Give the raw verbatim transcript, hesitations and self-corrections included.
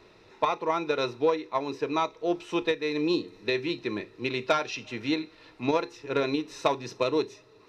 Patru ani de război au însemnat opt sute de mii de victime, militari și civili, morți, răniți sau dispăruți.